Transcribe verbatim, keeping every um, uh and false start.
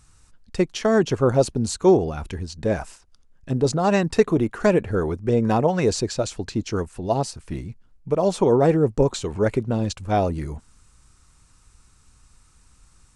take charge of her husband's school after his death? And does not antiquity credit her with being not only a successful teacher of philosophy, but also a writer of books of recognized value?